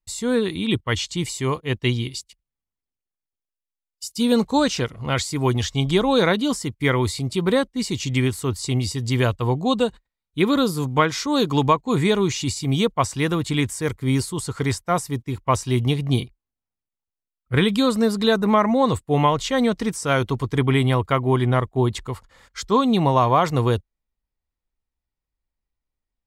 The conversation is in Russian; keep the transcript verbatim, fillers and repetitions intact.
Все или почти все это есть. Стивен Кочер, наш сегодняшний герой, родился первого сентября тысяча девятьсот семьдесят девятого года и вырос в большой и глубоко верующей семье последователей Церкви Иисуса Христа Святых Последних Дней. Религиозные взгляды мормонов по умолчанию отрицают употребление алкоголя и наркотиков, что немаловажно в этом.